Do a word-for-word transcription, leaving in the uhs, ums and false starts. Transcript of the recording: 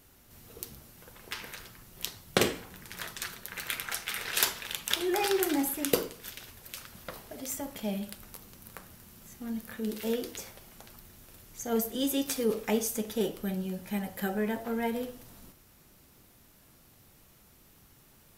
A little messy, but it's okay. Just want to create. So it's easy to ice the cake when you kind of cover it up already.